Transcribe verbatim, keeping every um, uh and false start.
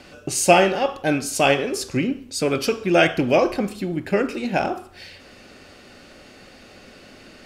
sign up and sign in screen. So that should be like the welcome view we currently have.